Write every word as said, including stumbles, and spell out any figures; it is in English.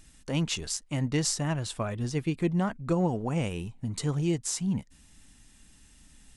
anxious and dissatisfied as if he could not go away until he had seen it.